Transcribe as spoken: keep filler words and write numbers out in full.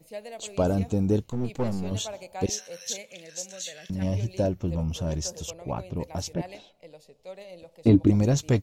Para entender cómo podemos y tal, pues vamos a ver estos cuatro aspectos. El primer aspecto